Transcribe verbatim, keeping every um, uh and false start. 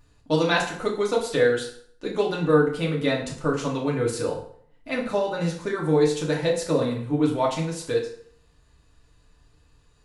While the master cook was upstairs, the golden bird came again to perch on the windowsill, and called in his clear voice to the head scullion who was watching the spit,